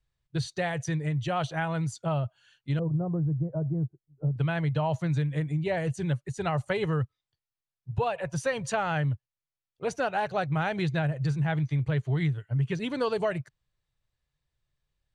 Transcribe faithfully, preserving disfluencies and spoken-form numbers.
the stats and, and Josh Allen's, uh, you know, numbers against, against uh, the Miami Dolphins. And, and, and yeah, it's in the, it's in our favor. But at the same time, let's not act like Miami is not, doesn't have anything to play for either. I mean, because even though they've already